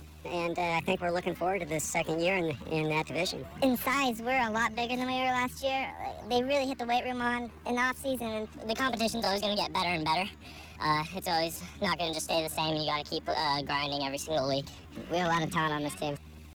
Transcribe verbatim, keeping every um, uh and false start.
And uh, I think we're looking forward to this second year in, in that division. In size, we're a lot bigger than we were last year. They really hit the weight room on in the off-season, and the competition's always going to get better and better. Uh, it's always not going to just stay the same, and you got to keep uh, grinding every single week. We have a lot of talent on this team.